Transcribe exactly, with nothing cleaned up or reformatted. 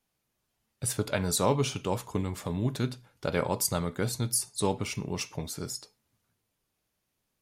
Es wird eine sorbische Dorfgründung vermutet, da der Ortsname Gößnitz sorbischen Ursprungs ist.